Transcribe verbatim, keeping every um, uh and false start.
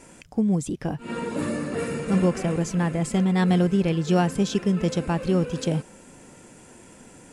cu muzică. În boxe au răsunat de asemenea melodii religioase și cântece patriotice.